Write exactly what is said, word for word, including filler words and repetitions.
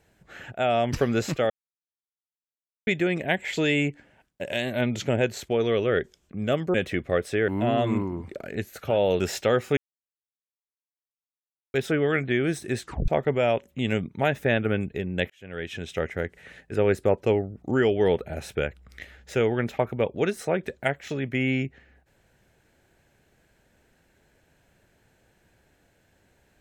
um, from the start. Be doing actually, and I'm just going to head spoiler alert. Number two parts here. Ooh. Um, it's called the Starfleet. Basically, what we're going to do is, is talk about, you know, my fandom in, in Next Generation of Star Trek is always about the real world aspect. So we're going to talk about what it's like to actually be